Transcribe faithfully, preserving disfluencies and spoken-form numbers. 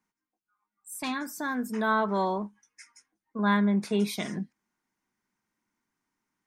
Sansone's novel "Lamentation".